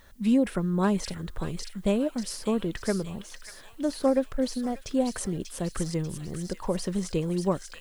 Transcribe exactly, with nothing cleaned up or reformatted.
Viewed from my standpoint, they are sordid criminals. The sort of person that T X meets, I presume, in the course of his daily work.